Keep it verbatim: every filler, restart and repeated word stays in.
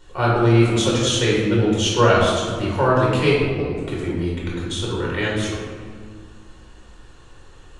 I believe in such a state of mental distress to be hardly capable of giving me a considerate answer.